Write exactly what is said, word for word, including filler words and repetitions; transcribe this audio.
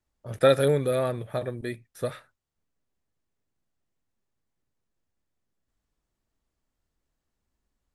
ثلاث عيون ده عند محرم بيه صح.